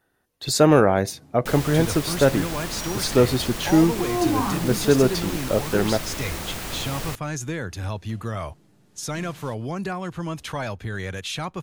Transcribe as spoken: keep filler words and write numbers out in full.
To summarize, our comprehensive study discloses the true facility of their method. Shopify's there to help you grow. Sign up for a one dollar per month trial period at Shopify.